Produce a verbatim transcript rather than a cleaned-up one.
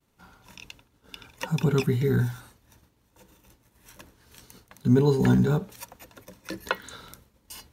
How about over here? The middle's lined up.